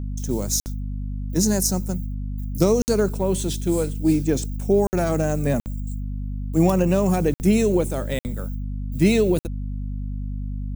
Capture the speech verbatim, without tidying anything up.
to us. Isn't that something? Those that are closest to us, we just pour it out on them. We want to know how to deal with our anger, deal with